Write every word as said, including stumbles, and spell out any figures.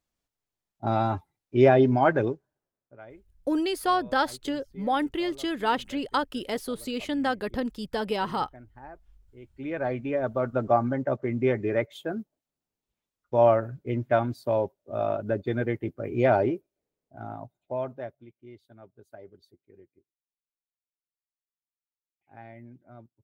A I model, right? उन्नी सौ दस च मॉन्ट्रियल च राश्ट्री हाकी एसोसिएशन दा गठन कीता गेआ हा। A clear idea about the government of India direction for in terms of uh, the generative A I uh, for the application of the cyber security. And uh,